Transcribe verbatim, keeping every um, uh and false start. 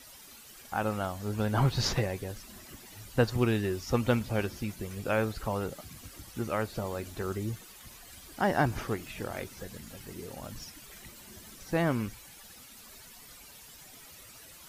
I don't know. There's really not much to say, I guess. That's what it is. Sometimes it's hard to see things. I always call it this art style like dirty. I, I'm pretty sure I said it in the video once. Sam